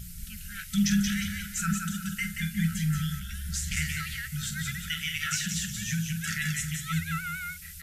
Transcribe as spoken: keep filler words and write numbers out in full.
Donc je dirais, ça me semble peut-être que ultimement, ce qu'elle nous sommes des révélations sur ce jeu très